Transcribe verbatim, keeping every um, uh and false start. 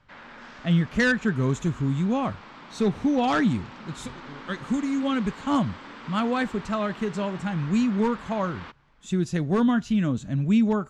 And your character goes to who you are. So who are you? It's, who do you want to become? My wife would tell our kids all the time, we work hard. She would say, we're Martinos and we work